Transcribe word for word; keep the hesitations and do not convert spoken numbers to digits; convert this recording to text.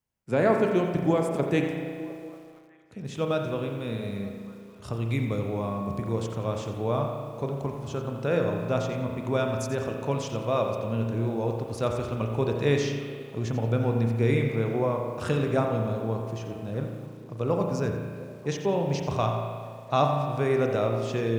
זה היה הופך להיות פיגוע אסטרטגי. כן, יש לא מעט דברים חריגים באירוע, בפיגוע שקרה השבוע. קודם כל, כמו שאת גם תאר, העובדה שאם הפיגוע היה מצליח על כל שלביו, זאת אומרת, היו, האוטובוס היה הופך למלכודת אש, היו שם הרבה מאוד נפגעים, ואירוע אחר לגמרי מהאירוע כפי שהוא התנהל. אבל לא רק זה, יש פה משפחה, אב וילדיו, ש...